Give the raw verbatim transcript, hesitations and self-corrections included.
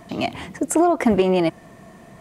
it. So it's a little convenient.